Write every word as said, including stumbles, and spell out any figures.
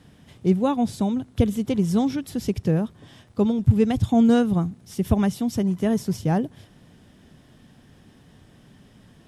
et voir ensemble quels étaient les enjeux de ce secteur, comment on pouvait mettre en œuvre ces formations sanitaires et sociales.